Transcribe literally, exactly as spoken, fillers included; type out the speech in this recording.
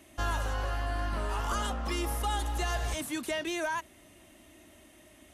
I'll be fucked up if you can't be right.